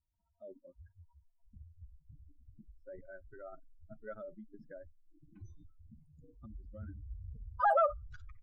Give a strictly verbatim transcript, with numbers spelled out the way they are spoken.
Oh fuck. It's like, I forgot. I forgot how to beat this guy. I'm just running.